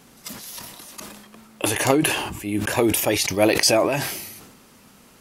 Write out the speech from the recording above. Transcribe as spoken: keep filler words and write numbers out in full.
as a code for you code-faced relics out there.